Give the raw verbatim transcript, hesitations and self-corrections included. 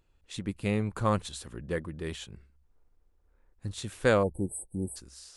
She became conscious of her degradation, and she fell to excuses.